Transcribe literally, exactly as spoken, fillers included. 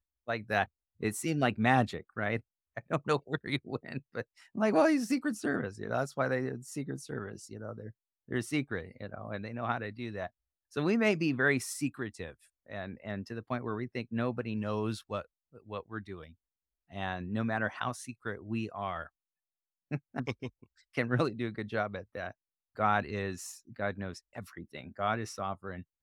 like that. It seemed like magic, right? I don't know where he went, but I'm like, well, he's Secret Service, you know, that's why they did Secret Service, you know, they're they're secret, you know, and they know how to do that. So we may be very secretive and and to the point where we think nobody knows what what we're doing. And no matter how secret we are, can really do a good job at that. God is God knows everything. God is sovereign.